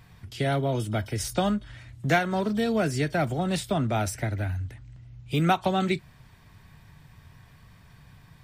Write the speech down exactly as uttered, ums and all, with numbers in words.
ترکیه و ازبکستان در مورد وضعیت افغانستان بحث کردند. این مقام امریکا